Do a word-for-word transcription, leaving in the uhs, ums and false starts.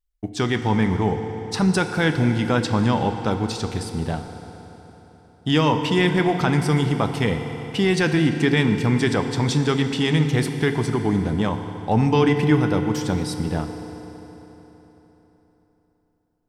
목적의 범행으로 참작할 동기가 전혀 없다고 지적했습니다. 이어 피해 회복 가능성이 희박해 피해자들이 입게 된 경제적, 정신적인 피해는 계속될 것으로 보인다며 엄벌이 필요하다고 주장했습니다.